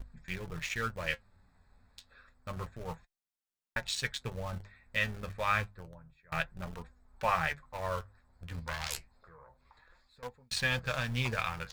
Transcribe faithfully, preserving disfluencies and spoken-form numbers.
you feel they're shared by it. Number four, match six to one, and the five to one shot. Number five, our Dubai girl. So from Santa Anita on a